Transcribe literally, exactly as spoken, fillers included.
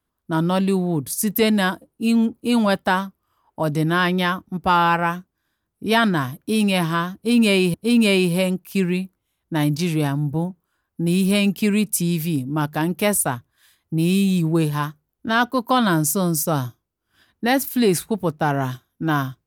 na Nollywood site na inweta ọdịnaya mpaghara yana inye ha inye inye ihe nkiri Naịjirịa mbụ na ihe nkiri T V maka nkesa na iyiwe ha. N'akụkọ na nso nso a, Netflix kwupụtara na